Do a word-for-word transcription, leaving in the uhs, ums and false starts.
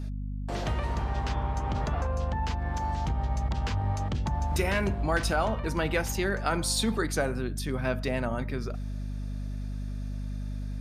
Dan Martell is my guest here. I'm super excited to, to have Dan on because